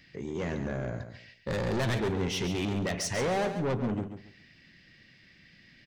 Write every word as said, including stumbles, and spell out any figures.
ilyen levegőminőségi index helyett volt mondjuk